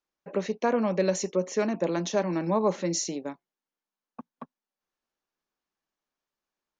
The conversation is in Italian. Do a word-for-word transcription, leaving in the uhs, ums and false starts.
Approfittarono della situazione per lanciare una nuova offensiva.